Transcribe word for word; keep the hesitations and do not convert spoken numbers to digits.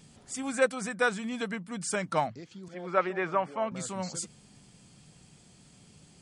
Si vous êtes aux États-Unis depuis plus de cinq ans, si vous avez des enfants qui sont...